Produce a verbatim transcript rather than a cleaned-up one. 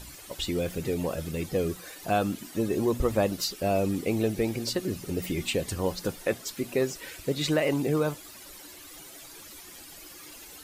obviously UEFA doing whatever they do, um, it will prevent um, England being considered in the future to host events, because they're just letting whoever